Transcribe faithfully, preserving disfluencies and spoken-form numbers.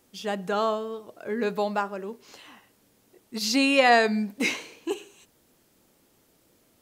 J'adore le bon Barolo. J'ai... Euh...